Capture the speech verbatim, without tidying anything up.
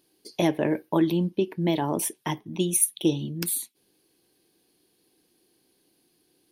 ever Olympic medals at these Games.